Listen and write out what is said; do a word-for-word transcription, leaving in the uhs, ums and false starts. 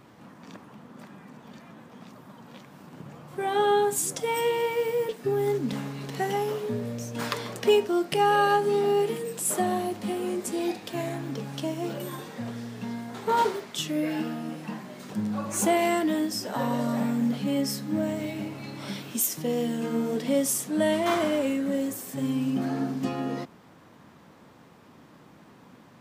Frosted window panes, people gathered inside, painted candy cane on the tree. Santa's on his way, he's filled his sleigh with things.